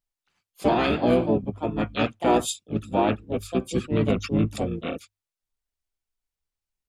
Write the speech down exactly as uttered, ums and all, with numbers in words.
Für einen Euro bekommt man Erdgas mit weit über vierzig Megajoule Brennwert.